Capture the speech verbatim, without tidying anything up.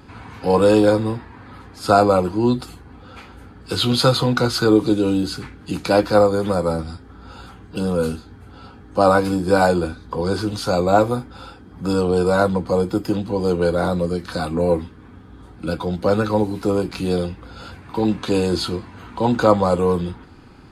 orégano, sal al gusto. Es un sazón casero que yo hice y cáscara de naranja. Miren, para grillarla con esa ensalada de verano, para este tiempo de verano, de calor. La acompaña con lo que ustedes quieran, con queso, con camarones.